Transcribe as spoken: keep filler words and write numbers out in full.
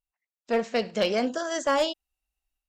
Perfecto, y entonces ahí